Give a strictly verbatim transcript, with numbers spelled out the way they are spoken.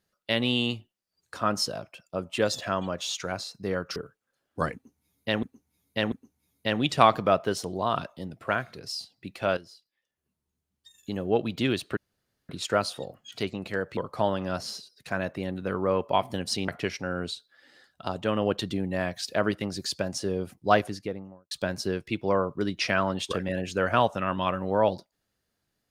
any concept of just how much stress they are true. Right. And, and, and we talk about this a lot in the practice because, you know, what we do is pretty, pretty stressful. Taking care of people who are calling us kind of at the end of their rope, often have seen practitioners, uh, don't know what to do next. Everything's expensive. Life is getting more expensive. People are really challenged right. to manage their health in our modern world.